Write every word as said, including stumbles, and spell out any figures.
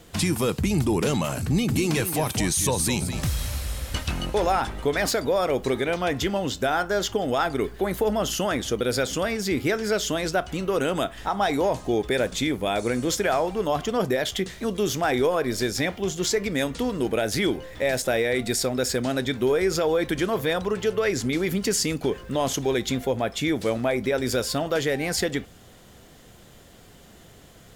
Ativa Pindorama, ninguém é forte sozinho. Olá, começa agora o programa De Mãos Dadas com o Agro, com informações sobre as ações e realizações da Pindorama, a maior cooperativa agroindustrial do Norte e Nordeste e um dos maiores exemplos do segmento no Brasil. Esta é a edição da semana de dois a oito de novembro de dois mil e vinte e cinco. Nosso boletim informativo é uma idealização da gerência de